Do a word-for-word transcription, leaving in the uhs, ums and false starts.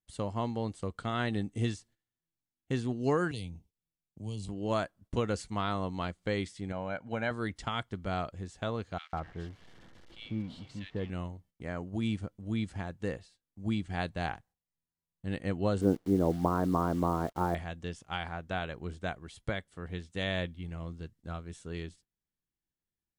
so humble and so kind, and his his wording was what put a smile on my face. You know, whenever he talked about his helicopters, he, he said, "You know, yeah, we've we've had this, we've had that," and it wasn't, you know, my my my, I had this, I had that. It was that respect for his dad, you know, that obviously is